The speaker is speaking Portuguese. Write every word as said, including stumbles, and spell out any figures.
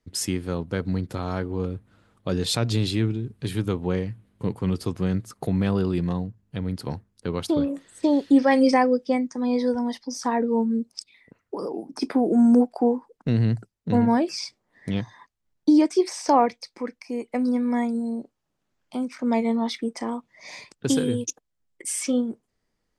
Impossível, bebe muita água. Olha, chá de gengibre ajuda bué qu- quando eu estou doente, com mel e limão, é muito bom. Eu gosto bem. Sim, sim, e banhos de água quente também ajudam a expulsar o, o- o- tipo o muco Uhum, dos uhum, pulmões. yeah. E eu tive sorte porque a minha mãe é enfermeira no hospital A sério? e sim,